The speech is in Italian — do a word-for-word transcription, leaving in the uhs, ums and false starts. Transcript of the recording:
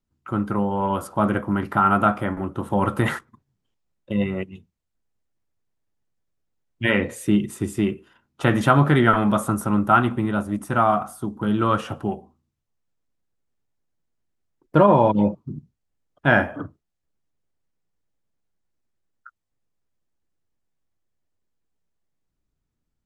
contro squadre come il Canada, che è molto forte. E, eh, sì, sì, sì. Cioè, diciamo che arriviamo abbastanza lontani, quindi la Svizzera su quello chapeau. Però, eh,